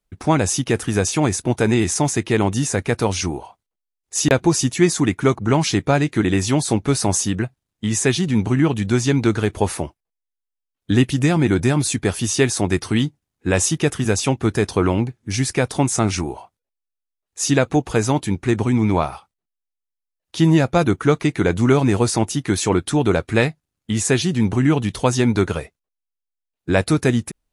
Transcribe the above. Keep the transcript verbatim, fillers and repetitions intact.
Point la cicatrisation est spontanée et sans séquelles en dix à quatorze jours. Si la peau située sous les cloques blanches est pâle et que les lésions sont peu sensibles, il s'agit d'une brûlure du deuxième degré profond. L'épiderme et le derme superficiel sont détruits, la cicatrisation peut être longue, jusqu'à trente-cinq jours. Si la peau présente une plaie brune ou noire, qu'il n'y a pas de cloque et que la douleur n'est ressentie que sur le tour de la plaie, il s'agit d'une brûlure du troisième degré. La totalité